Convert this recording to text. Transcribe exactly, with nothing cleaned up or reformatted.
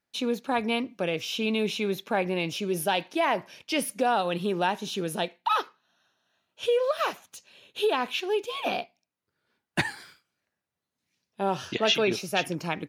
she was pregnant, but if she knew she was pregnant and she was like, yeah, just go, and he left, and she was like, oh, he left. He actually did it. Oh, yeah, luckily she she's had some time to